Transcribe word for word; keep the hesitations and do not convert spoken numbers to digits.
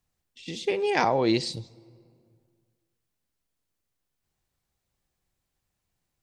Genial isso.